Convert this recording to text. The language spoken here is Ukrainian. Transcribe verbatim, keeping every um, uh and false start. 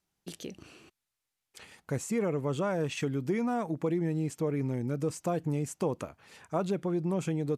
Касірер вважає, що людина у порівнянні з твариною недостатня істота, адже по відношенню до